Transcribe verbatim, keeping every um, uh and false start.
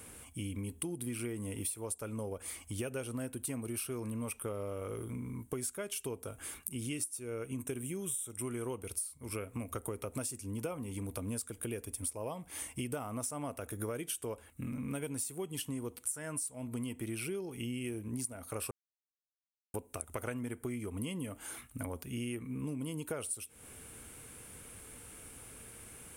и MeToo движения, и всего остального. Я даже на эту тему решил немножко поискать что-то, и есть интервью с Джулией Робертс, уже ну, какое-то относительно недавнее, ему там несколько лет этим словам, и да, она сама так и говорит, что, наверное, сегодняшний вот ценз он бы не пережил, и, не знаю, хорошо, вот так, по крайней мере, по ее мнению, вот, и, ну, мне не кажется, что